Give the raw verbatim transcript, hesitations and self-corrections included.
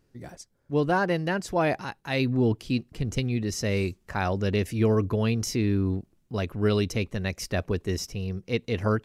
you guys. Well, that, and that's why I, I will keep continue to say, Kyle, that if you're going to like really take the next step with this team, it, it hurts